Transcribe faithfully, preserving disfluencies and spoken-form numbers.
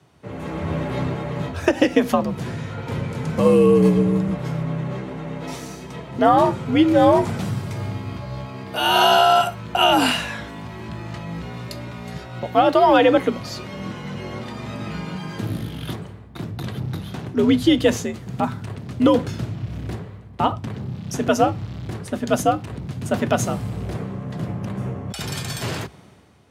Pardon. Oh. Non? Oui, non? Ah, ah. Bon, en attendant, on va aller battre le boss. Le wiki est cassé. Ah. Nope. Ah. C'est pas ça? Ça fait pas ça? Ça fait pas ça.